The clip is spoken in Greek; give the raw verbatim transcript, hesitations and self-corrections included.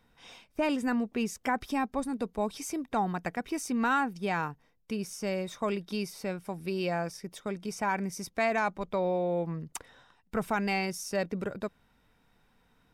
Θέλεις να μου πεις κάποια, πώς να το πω, όχι συμπτώματα, κάποια σημάδια της ε, σχολικής φοβίας και της σχολικής άρνησης, πέρα από το προφανές... Την προ... το...